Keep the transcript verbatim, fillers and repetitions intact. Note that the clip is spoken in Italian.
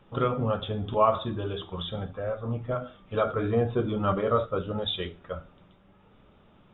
Un accentuarsi dell'escursione termica e la presenza di una vera stagione secca.